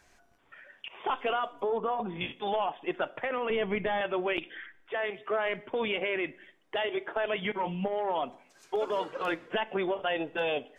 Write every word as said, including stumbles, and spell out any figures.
Suck it up, Bulldogs. You lost. It's a penalty every day of the week. James Graham, pull your head in. David Clemmer, you're a moron. Bulldogs got exactly what they deserved.